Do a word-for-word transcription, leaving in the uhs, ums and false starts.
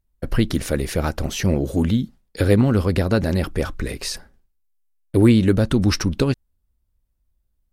Appris qu'il fallait faire attention au roulis, Raymond le regarda d'un air perplexe. « Oui, le bateau bouge tout le temps.